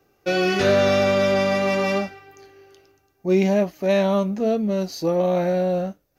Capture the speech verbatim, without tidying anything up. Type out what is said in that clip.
We have found the Messiah.